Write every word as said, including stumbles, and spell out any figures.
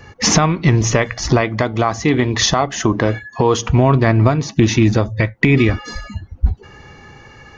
Some insects, like the glassy-winged sharpshooter, host more than one species of bacteria.